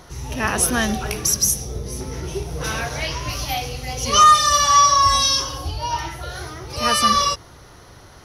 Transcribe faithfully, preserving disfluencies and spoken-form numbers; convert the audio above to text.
Caslin. Psst, psst. All right, Krishna, you ready? Caslin.